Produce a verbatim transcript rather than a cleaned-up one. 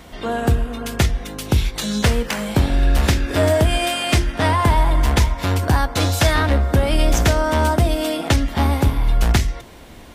And baby, lay back, might be time to brace for the impact.